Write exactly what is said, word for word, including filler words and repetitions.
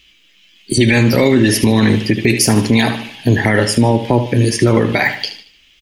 He bent over this morning to pick something up, and heard a small pop in his lower back.